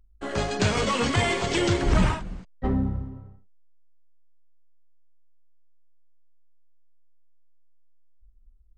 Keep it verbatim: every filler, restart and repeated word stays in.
Never gonna make you cry.